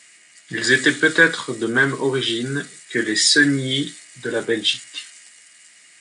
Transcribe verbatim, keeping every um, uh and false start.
Ils étaient peut-être de même origine que les Sognies de la Belgique.